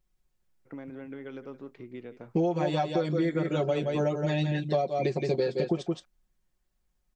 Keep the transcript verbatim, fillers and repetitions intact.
Management भी कर लेता तो ठीक ही रहता। वो भाई आप तो एमबीए कर रहे हो भाई, प्रोडक्ट मैनेजमेंट तो आपके लिए सबसे बेस्ट है। कुछ कुछ